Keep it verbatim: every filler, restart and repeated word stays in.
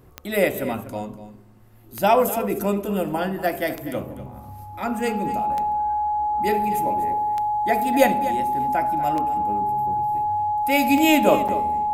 Ile jeszcze masz kont? Załóż sobie konto normalnie, tak jak pilot ma. Andrzej Gontarek. Wielki człowiek. Jaki wielki jestem, taki malutki, malutki. Ty gnido ty!